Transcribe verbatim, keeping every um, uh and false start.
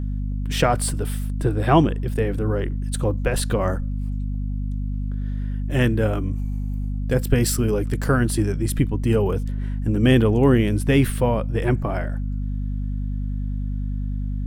shots to the to the helmet if they have the right. It's called Beskar, and um, that's basically like the currency that these people deal with. And the Mandalorians, they fought the Empire.